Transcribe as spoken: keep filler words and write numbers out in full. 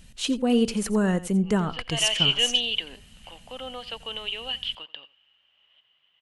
She weighed his words in dark distrust.